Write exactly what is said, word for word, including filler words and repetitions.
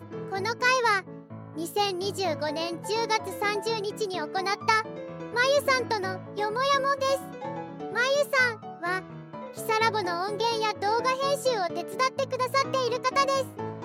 この回はにせんにじゅうごねんじゅうがつさんじゅうにちに行ったまゆさんとのよもやもです。まゆさんはひさラボの音源や動画編集を手伝ってくださっている方です。